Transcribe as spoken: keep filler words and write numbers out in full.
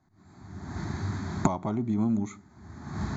папа любимый муж